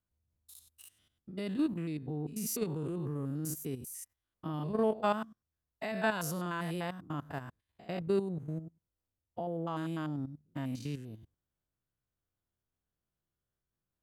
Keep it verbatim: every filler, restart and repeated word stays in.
Maiduguri bụ isi obodo Borno steeti ma bụrụkwa ebe azụmahịa maka ebe ugwu ọwụwa anyanwụ Nigeria.